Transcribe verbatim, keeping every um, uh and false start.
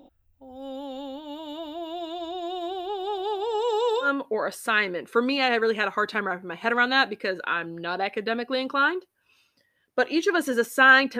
Um, or assignment. For me, I really had a hard time wrapping my head around that because I'm not academically inclined. But each of us is assigned to